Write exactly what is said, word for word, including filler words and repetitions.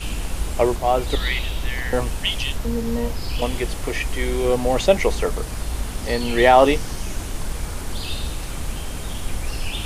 a repository in their region, one gets pushed to a more central server. In reality,